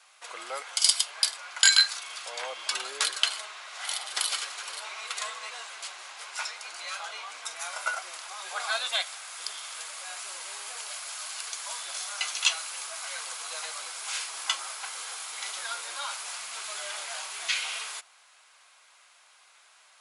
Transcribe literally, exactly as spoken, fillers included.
कुल्हड़ और ये